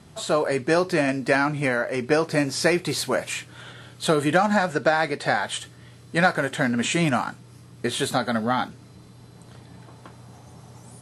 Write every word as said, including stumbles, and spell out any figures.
Also a built-in, down here, a built-in safety switch. So if you don't have the bag attached, you're not going to turn the machine on. It's just not going to run.